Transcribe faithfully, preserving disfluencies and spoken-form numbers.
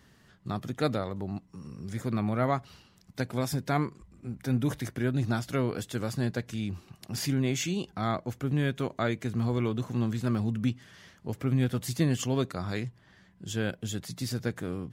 napríklad, alebo východná Morava, tak vlastne tam ten duch tých prírodných nástrojov ešte vlastne je taký silnejší a ovplyvňuje to, aj keď sme hovorili o duchovnom význame hudby, ovplyvňuje to cítenie človeka, hej? Že, že cíti sa tak